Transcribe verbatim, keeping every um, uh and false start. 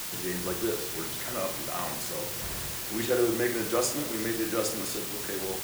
games like this, we're just kind of up and down. So we just had to make an adjustment. We made the adjustment and said, okay, well,